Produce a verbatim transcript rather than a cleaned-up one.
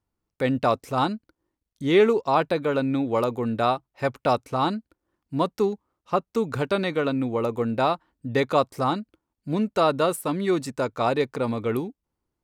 pentathlon, ಏಳು ಆಟಗಳನ್ನು ಒಳಗೊಂಡ ಹೆಪ್ಟಾಥ್ಲಾನ್ ಮತ್ತು ಹತ್ತು ಘಟನೆಗಳನ್ನು ಒಳಗೊಂಡ ಡೆಕಾಥ್ಲಾನ್ ಮುಂತಾದ ಸಂಯೋಜಿತ ಕಾರ್ಯಕ್ರಮಗಳು